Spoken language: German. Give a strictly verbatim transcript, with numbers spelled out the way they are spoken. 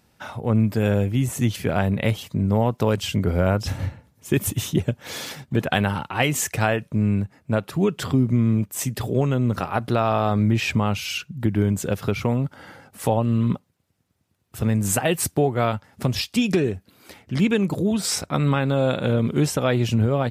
Und äh, wie es sich für einen echten Norddeutschen gehört, sitze ich hier mit einer eiskalten, naturtrüben Zitronen-Radler-Mischmasch-Gedöns-Erfrischung von, von den Salzburger, von Stiegl. Lieben Gruß an meine ähm, österreichischen Hörer.